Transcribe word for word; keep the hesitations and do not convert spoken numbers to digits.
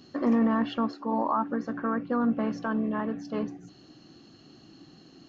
The International School offers a curriculum based on United States